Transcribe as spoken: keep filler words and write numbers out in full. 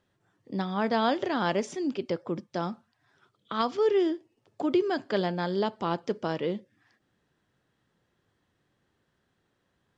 நாடாளுற அரசன்கிட்ட கொடுத்தா அவரு குடிமக்களை நல்லா பார்த்துப்பாரு.